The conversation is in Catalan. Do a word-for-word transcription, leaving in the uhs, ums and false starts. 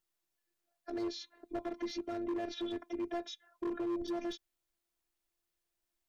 A més, va participar en diverses activitats organitzades